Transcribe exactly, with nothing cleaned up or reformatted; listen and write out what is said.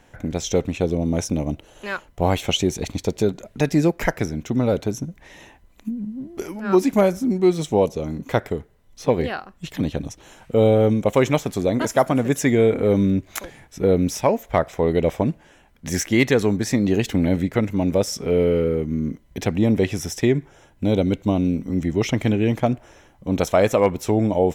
Das stört mich ja so am meisten daran. Ja. Boah, ich verstehe es echt nicht, dass die, dass die so kacke sind. Tut mir leid. Das, ja. Muss ich mal jetzt ein böses Wort sagen. Kacke. Sorry, ja. Ich kann nicht anders. Ähm, was wollte ich noch dazu sagen? Was? Es gab mal eine witzige ähm, oh. ähm, South Park-Folge davon. Es geht ja so ein bisschen in die Richtung, ne? Wie könnte man was ähm, etablieren, welches System, ne? Damit man irgendwie Wohlstand generieren kann. Und das war jetzt aber bezogen auf